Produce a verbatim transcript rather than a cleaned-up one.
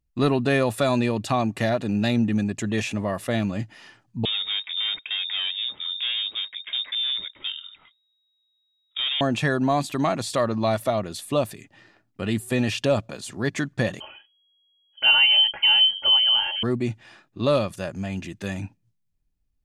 Little Dale found the old tomcat and named him in the tradition of our family. Orange-haired monster might have started life out as Fluffy, but he finished up as Richard Petty. Ruby loved that mangy thing.